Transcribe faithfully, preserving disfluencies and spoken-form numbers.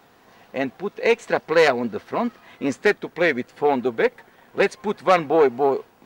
and put extra player on the front. Instead to play with four on the back, let's put one boy, boy